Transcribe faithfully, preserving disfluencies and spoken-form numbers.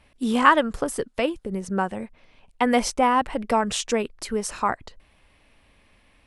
He had implicit faith in his mother, and the stab had gone straight to his heart.